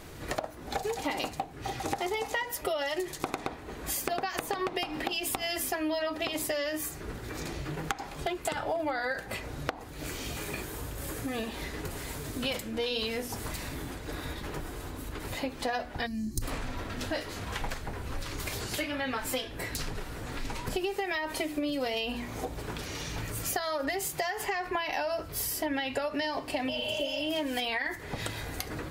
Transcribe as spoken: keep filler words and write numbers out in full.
Okay, I think that's good. Still got some big pieces, some little pieces. I think that will work. Let me get these picked up and put, stick them in my sink to get them out of me way. So this does have my oats and my goat milk and my tea in there.